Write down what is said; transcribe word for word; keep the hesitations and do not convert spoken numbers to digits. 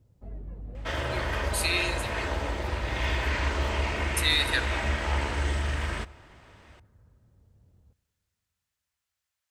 Sí, sí, es cierto.